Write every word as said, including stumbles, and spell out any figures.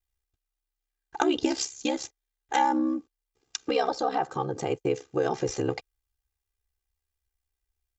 Oh, yes, yes. Um, we also have connotative. We're obviously looking